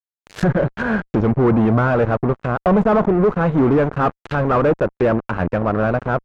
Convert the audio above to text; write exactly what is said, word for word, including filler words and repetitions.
สีชมพูดีมากเลยครับคุณลูกค้าเออไม่ทราบว่าคุณลูกค้าหิวหรือยังครับทางเราได้จัดเตรียมอาหารกลางวันไว้แล้วนะครับ